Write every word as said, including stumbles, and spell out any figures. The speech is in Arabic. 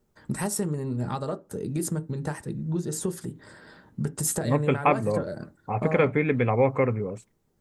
بتحسن من عضلات جسمك من تحت الجزء السفلي. بتست نط يعني مع الوقت الحبل، اه. هتبقى. على فكرة اه. في اللي بيلعبوها كارديو أصلا.